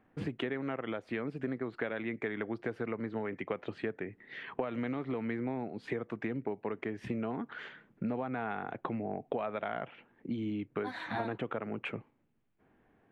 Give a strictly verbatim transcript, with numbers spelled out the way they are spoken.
Si quiere una relación, se tiene que buscar a alguien que le guste hacer lo mismo veinticuatro siete, o al menos lo mismo cierto tiempo, porque si no, no van a como cuadrar y pues van a Ajá. chocar mucho.